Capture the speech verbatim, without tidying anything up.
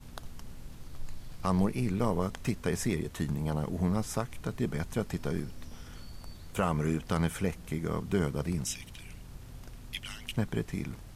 Han mår illa av att titta i serietidningarna och hon har sagt att det är bättre att titta ut. Framrutan är fläckig av dödade insekter. Ibland knäpper det till